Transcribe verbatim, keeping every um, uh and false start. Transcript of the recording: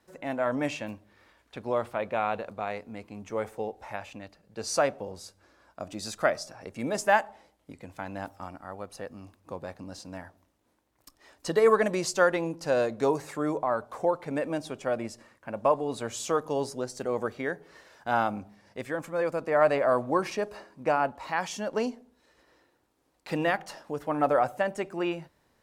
and our mission to glorify God by making joyful, passionate disciples of Jesus Christ. If you missed that, you can find that on our website and go back and listen there. Today we're going to be starting to go through our core commitments, which are these kind of bubbles or circles listed over here. Um, if you're unfamiliar with what they are, they are worship God passionately, connect with one another authentically,